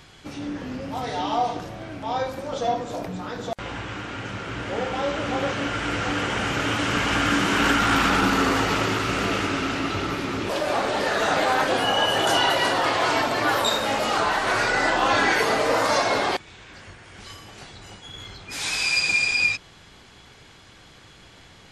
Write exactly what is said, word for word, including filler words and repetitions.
啊有，開副上熟散水，我開副上熟。